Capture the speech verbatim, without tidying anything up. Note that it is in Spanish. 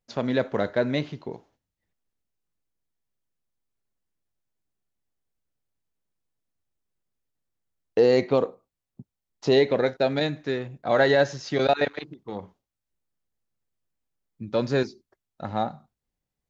familia por acá en México. Eh, cor- sí, correctamente. Ahora ya es Ciudad de México. Entonces, ajá.